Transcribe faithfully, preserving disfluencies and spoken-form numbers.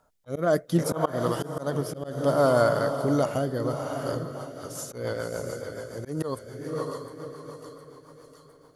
انا اكيل سمك، انا بحب انا اكل سمك بقى كل حاجه بقى، فاهم؟ بس آه، الرنجة والفسيخ.